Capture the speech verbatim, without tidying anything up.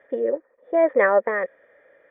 queue. Here is now a van.